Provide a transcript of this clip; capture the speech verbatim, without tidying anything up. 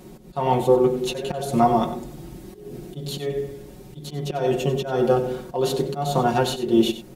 Tamam zorluk çekersin ama iki, ikinci ay, üçüncü ayda alıştıktan sonra her şey değişir.